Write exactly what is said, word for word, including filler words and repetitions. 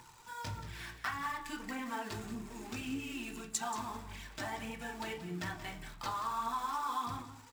I could wear my Louis Vuitton, but even with nothing on,